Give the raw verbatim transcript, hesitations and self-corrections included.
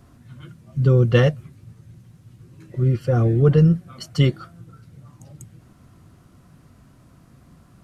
Do that with a wooden stick.